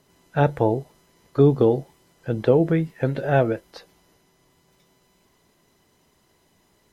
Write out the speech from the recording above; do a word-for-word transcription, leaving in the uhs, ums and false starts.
Apple, Google, Adobe and Avid.